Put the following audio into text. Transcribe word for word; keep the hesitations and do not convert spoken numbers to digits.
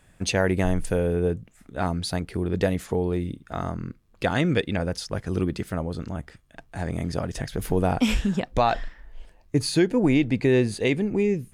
charity game for the um, St Kilda, the Danny Frawley um, game, but you know that's like a little bit different. I wasn't like having anxiety attacks before that. Yeah. But it's super weird because even with